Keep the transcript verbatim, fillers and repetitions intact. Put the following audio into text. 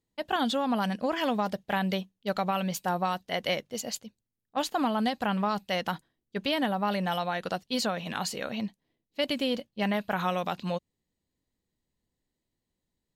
Nebra on suomalainen urheiluvaatebrändi, joka valmistaa vaatteet eettisesti. Ostamalla Nebran vaatteita jo pienellä valinnalla vaikutat isoihin asioihin. Fetidid ja Nebra haluavat muuttaa.